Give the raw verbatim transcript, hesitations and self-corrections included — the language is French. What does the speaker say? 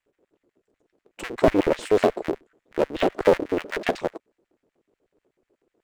Tout comme le sous-écoute, le bicorne peut être